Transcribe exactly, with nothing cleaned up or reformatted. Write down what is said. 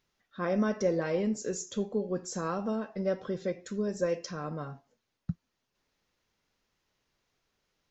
Heimat der Lions ist Tokorozawa in der Präfektur Saitama.